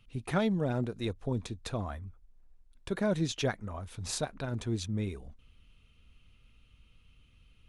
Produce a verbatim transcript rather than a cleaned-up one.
He came round at the appointed time, took out his jackknife and sat down to his meal.